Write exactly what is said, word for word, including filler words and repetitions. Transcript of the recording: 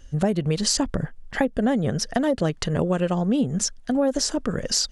Invited me to supper, tripe and onions, and I'd like to know what it all means and where the supper is.